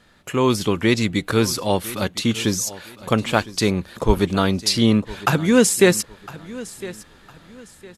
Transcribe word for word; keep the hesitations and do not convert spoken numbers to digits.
closed already because of uh, teachers contracting COVID nineteen. Have you assessed